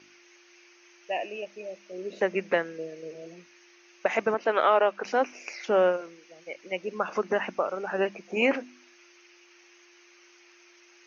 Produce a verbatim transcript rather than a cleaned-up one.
لا ليا فيها كويسة جدا يعني. بحب مثلا اقرا قصص، آه، يعني نجيب محفوظ ده بحب اقرا له حاجات كتير.